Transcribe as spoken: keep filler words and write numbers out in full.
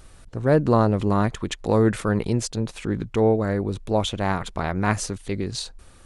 The red line of light which glowed for an instant through the doorway was blotted out by a mass of figures.